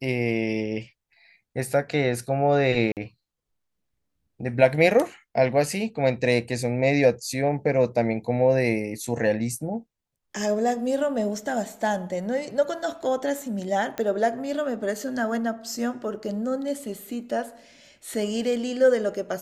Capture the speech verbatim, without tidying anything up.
eh, esta que es como de, de Black Mirror, algo así, como entre que son medio acción, pero también como de surrealismo. Ah, Black Mirror me gusta bastante. No, he- no conozco otra similar, pero Black Mirror me parece una buena opción porque no necesitas seguir el hilo de lo que pasó